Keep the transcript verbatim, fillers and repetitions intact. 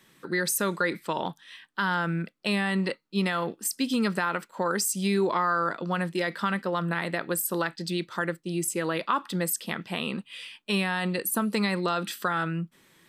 We are so grateful. Um, and, you know, speaking of that, of course, you are one of the iconic alumni that was selected to be part of the U C L A Optimist campaign. And something I loved from